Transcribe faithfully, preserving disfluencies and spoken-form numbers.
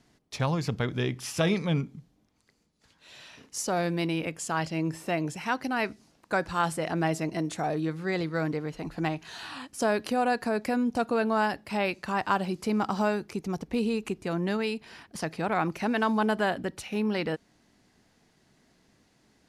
Tell us about the excitement. So many exciting things. How can I go past that amazing intro? You've really ruined everything for me. So, kia ora, ko Kim, toku ingoa, kei kai arahi tima aho, ki te matapihi, ki te o nui. So, kia ora, I'm Kim, and I'm one of the, the team leaders.